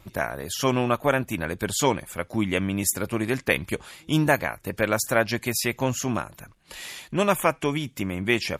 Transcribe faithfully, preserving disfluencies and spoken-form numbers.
Sono una quarantina le persone, fra cui gli amministratori del tempio, indagate per la strage che si è consumata. Non ha fatto vittime invece